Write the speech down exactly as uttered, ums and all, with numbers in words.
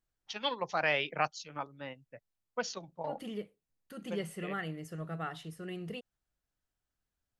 Cioè non lo farei razionalmente. Questo è un po' Tutti gli, tutti gli esseri perché umani ne sono capaci, sono intrinseci.